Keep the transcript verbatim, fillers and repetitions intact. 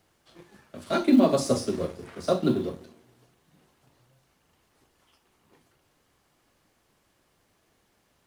Dann frag ihn mal, was das bedeutet. Das hat eine Bedeutung.